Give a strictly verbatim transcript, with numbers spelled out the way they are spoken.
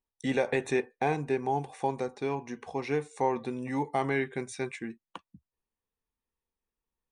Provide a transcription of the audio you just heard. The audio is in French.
Il a été un des membres fondateurs du projet For the New American Century.